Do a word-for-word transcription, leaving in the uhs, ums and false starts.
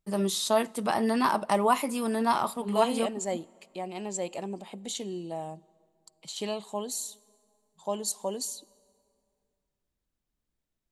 ده مش شرط بقى ان انا ابقى لوحدي وان انا اخرج لوحدي والله انا واكل. زيك، يعني انا زيك، انا ما بحبش ال- الشلل خالص خالص خالص.